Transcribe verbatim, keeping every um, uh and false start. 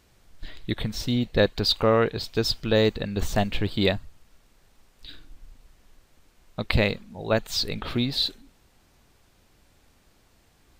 you can see that the score is displayed in the center here. Okay, let's increase